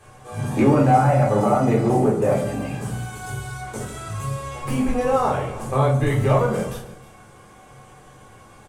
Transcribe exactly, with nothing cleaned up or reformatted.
You and I have a rendezvous with destiny. Keeping an eye on big government.